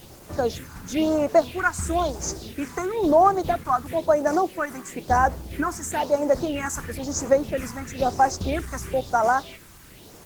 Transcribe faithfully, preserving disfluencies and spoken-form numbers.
de perfurações e tem um nome tatuado. O corpo ainda não foi identificado, não se sabe ainda quem é essa pessoa. A gente vê, infelizmente, já faz tempo que esse corpo está lá.